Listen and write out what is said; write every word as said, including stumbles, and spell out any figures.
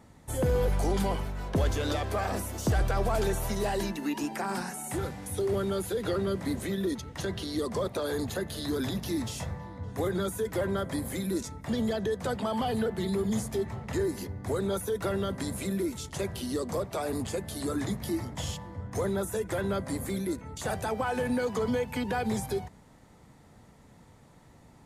Kuma, watch la pass. Shatta Wallace still a lead with the cars. Yeah. So when I say gonna be village, check your gutter and check your leakage. When I say gonna be village, me and they talk my mind no be no mistake. Yeah. When I say gonna be village, check your gutter and check your leakage. When I say gonna be village, Shatta Wallace no go make it that mistake.